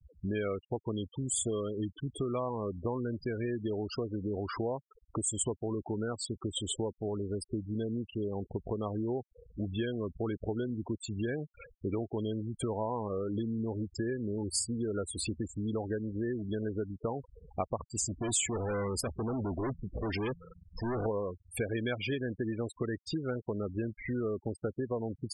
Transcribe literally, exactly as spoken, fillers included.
Mais euh, je crois qu'on est tous euh, et toutes là euh, dans l'intérêt des Rochoises et des Rochois, que ce soit pour le commerce, que ce soit pour les aspects dynamiques et entrepreneuriaux, ou bien euh, pour les problèmes du quotidien. Et donc on invitera euh, les minorités, mais aussi euh, la société civile organisée, ou bien les habitants, à participer sur euh, un certain nombre de groupes ou projets pour euh, faire émerger l'intelligence collective hein, qu'on a bien pu euh, constater pendant toute